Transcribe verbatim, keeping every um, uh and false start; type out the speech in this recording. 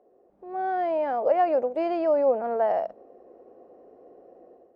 ไม่อะก็อยากอยู่ทุกที่ที่ยูอยู่นั่นแหละ